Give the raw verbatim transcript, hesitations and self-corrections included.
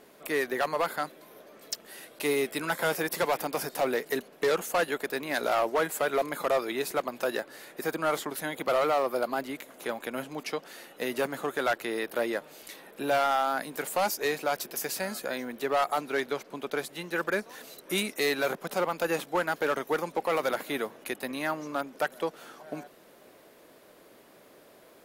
que de gama baja, que tiene unas características bastante aceptables. El peor fallo que tenía la Wildfire lo han mejorado y es la pantalla. Esta tiene una resolución equiparable a la de la Magic, que aunque no es mucho, eh, ya es mejor que la que traía. La interfaz es la H T C Sense, ahí lleva Android dos punto tres Gingerbread y eh, la respuesta de la pantalla es buena, pero recuerda un poco a la de la Hero, que tenía un tacto un